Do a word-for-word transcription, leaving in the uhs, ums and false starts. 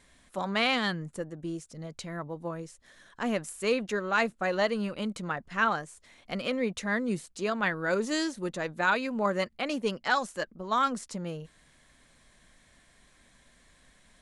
"Faithful man," said the beast in a terrible voice, "I have saved your life by letting you into my palace, and in return you steal my roses, which I value more than anything else that belongs to me."